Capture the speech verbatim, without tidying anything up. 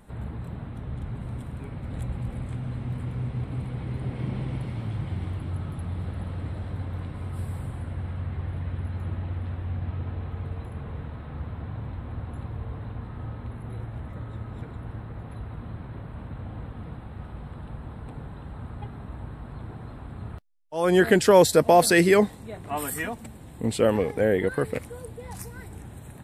All in your control. Step off, say heel. Yeah. On the heel? I'm sorry, move. There you go. Perfect.